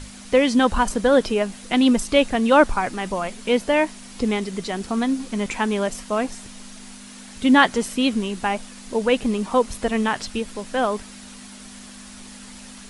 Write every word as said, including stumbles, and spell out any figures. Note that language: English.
"There is no possibility of any mistake on your part, my boy, is there?" demanded the gentleman, in a tremulous voice. "Do not deceive me by awakening hopes that are not to be fulfilled."